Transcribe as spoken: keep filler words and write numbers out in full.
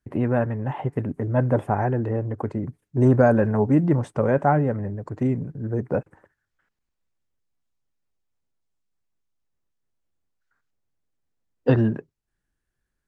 ايه بقى من ناحية ال- المادة الفعالة اللي هي النيكوتين. ليه بقى؟ لأنه بيدي مستويات عالية من النيكوتين الفيب ده. ال...